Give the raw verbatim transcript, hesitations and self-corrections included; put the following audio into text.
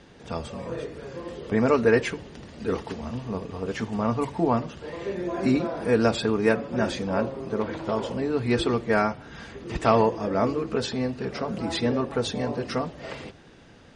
Estados Unidos. Primero, el derecho de los cubanos, los, los derechos humanos de los cubanos y eh, la seguridad nacional de los Estados Unidos, y eso es lo que ha estado hablando el presidente Trump, diciendo el presidente Trump.